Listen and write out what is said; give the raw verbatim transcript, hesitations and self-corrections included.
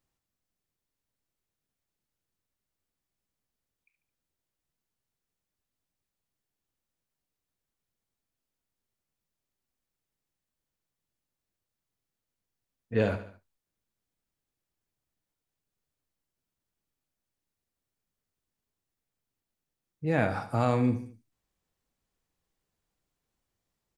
Yeah. Yeah. Um,